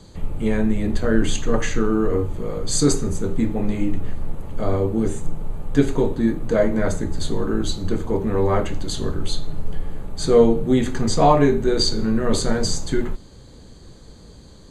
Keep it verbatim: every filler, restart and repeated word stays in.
and the entire structure of uh, assistance that people need uh, with difficult di diagnostic disorders and difficult neurologic disorders. So we've consolidated this in a neuroscience institute.